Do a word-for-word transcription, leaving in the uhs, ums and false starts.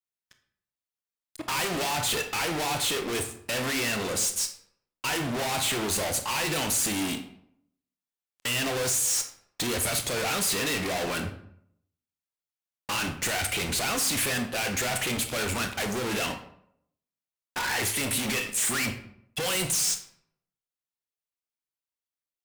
I watch it. I watch it with every analyst. I watch your results. I don't see analysts, D F S players. I don't see any of y'all win on DraftKings. I don't see fan, uh, DraftKings players win. I really don't. I think you get free points.